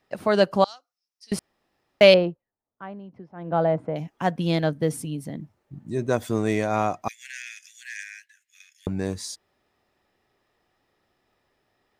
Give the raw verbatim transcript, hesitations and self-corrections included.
for the club to say, I need to sign Gallese at the end of this season. Yeah, definitely. Uh, I want to add on this.